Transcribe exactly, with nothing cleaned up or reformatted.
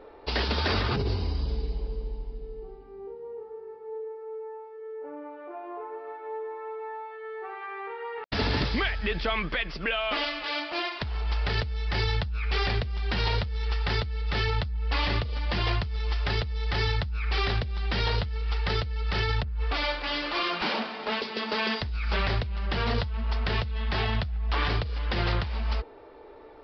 Make the trumpets blow.